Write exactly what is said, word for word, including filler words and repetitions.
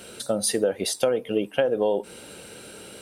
considered historically credible.